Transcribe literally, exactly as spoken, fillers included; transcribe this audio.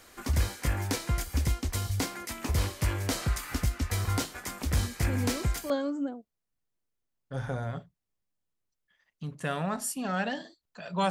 Não tinha nem os planos, não. Aham. Então a senhora gosta